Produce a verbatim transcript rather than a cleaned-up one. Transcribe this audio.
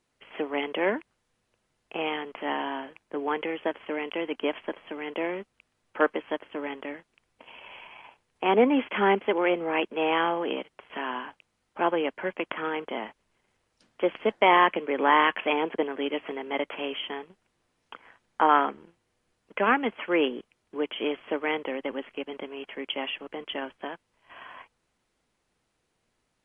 surrender and uh, the wonders of surrender, the gifts of surrender, purpose of surrender. And in these times that we're in right now, it's uh, probably a perfect time to just sit back and relax. Anne's going to lead us in a meditation. Um, Dharma three, which is surrender, that was given to me through Jeshua ben Joseph,